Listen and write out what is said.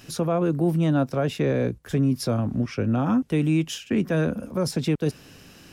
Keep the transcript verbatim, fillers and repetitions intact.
Stosowały głównie na trasie Krynica-Muszyna, Tylicz, czyli te, w zasadzie to jest